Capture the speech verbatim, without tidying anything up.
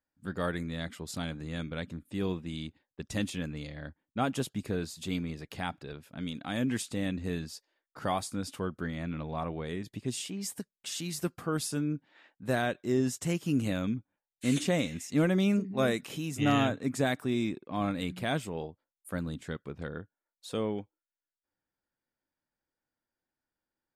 regarding the actual sign of the end, but I can feel the the tension in the air, not just because Jaime is a captive. I mean, I understand his crossness toward Brienne in a lot of ways because she's the she's the person that is taking him in chains. You know what I mean? Like, he's yeah. not exactly on a casual friendly trip with her. So